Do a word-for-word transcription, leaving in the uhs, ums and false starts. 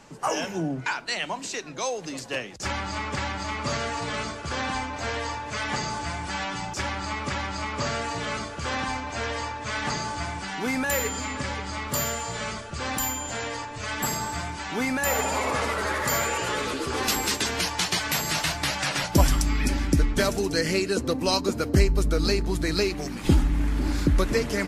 Oh, ah, damn, I'm shitting gold these days. We made it. We made it. Uh, the devil, the haters, the bloggers, the papers, the labels, they label me. But they can't